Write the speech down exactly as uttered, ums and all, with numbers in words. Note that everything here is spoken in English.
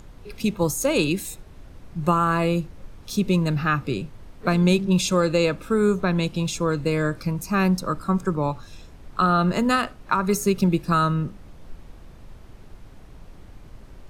people safe by keeping them happy, by making sure they approve, by making sure they're content or comfortable. Um, and that obviously can become